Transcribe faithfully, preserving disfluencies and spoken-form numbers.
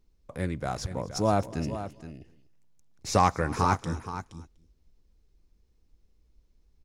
any basketball that's left, and soccer and hockey.